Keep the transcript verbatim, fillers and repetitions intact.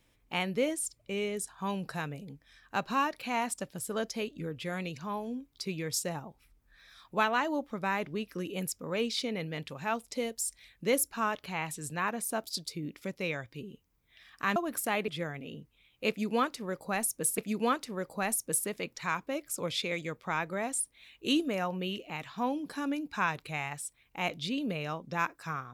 And this is Homecoming, a podcast to facilitate your journey home to yourself. While I will provide weekly inspiration and mental health tips, this podcast is not a substitute for therapy. I'm so excited journey. If you want to request if you want to request specific topics or share your progress, email me at homecomingpodcast at gmail dot com.